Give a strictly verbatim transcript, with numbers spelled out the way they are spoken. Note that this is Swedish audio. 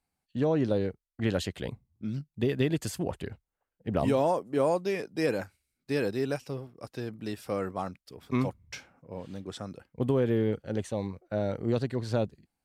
Jag gillar ju grilla kyckling. Mm. Det, det är lite svårt ju, ibland. Ja, ja det, det är det. Det är det. Det är lätt att, att det blir för varmt och för mm. torrt och den går sönder. Och då är det ju liksom, eh, och jag tycker också så här att